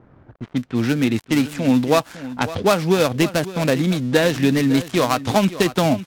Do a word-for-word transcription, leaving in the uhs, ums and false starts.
participe au jeu, mais les sélections ont le droit à trois joueurs dépassant la limite d'âge. Lionel Messi aura trente-sept ans.